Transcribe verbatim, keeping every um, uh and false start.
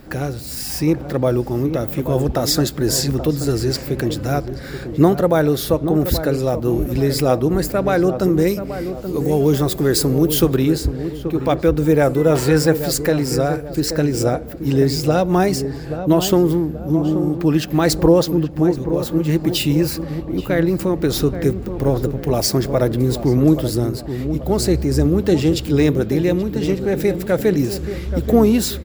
Casa sempre trabalhou com muito afinco, com a votação expressiva todas as vezes que foi candidato. Não trabalhou só como fiscalizador e legislador, mas trabalhou também, igual hoje nós conversamos muito sobre isso, que o papel do vereador às vezes é fiscalizar, fiscalizar e legislar, mas nós somos um, um, um político mais próximo do povo, eu gosto muito de repetir isso. E o Carlinho foi uma pessoa que esteve próximo da população de Pará de Minas por muitos anos. E com certeza é muita gente que lembra dele e é muita gente que vai ficar feliz. E com isso,